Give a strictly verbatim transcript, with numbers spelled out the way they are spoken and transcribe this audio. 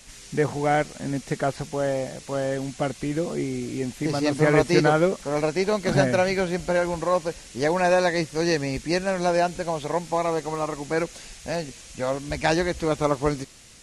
de jugar, en este caso, pues pues un partido y, y encima sí, no se ha lesionado. Pero el ratito, aunque sea entre amigos, siempre hay algún roce. Y llega una edad en la que dice, oye, mi pierna no es la de antes, como se rompe ahora, ve cómo la recupero. Eh, yo me callo que estuve hasta los cuarenta.